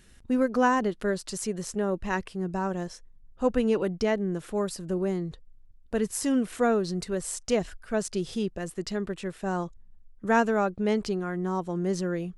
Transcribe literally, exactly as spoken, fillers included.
We were glad at first to see the snow packing about us, hoping it would deaden the force of the wind, but it soon froze into a stiff, crusty heap as the temperature fell, rather augmenting our novel misery.